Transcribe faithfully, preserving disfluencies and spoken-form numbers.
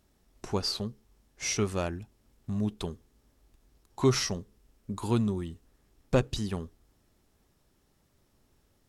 poisson, cheval, mouton, cochon, grenouille, papillon.